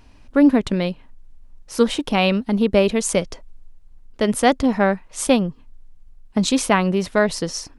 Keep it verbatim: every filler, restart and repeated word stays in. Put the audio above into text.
"Bring her to me." So she came, and he bade her sit, then said to her, "Sing." And she sang these verses.